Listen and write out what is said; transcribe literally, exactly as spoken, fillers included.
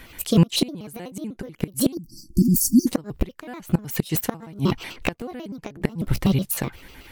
с кем общение за один только день пересвитого прекрасного существования, которое никогда не повторится.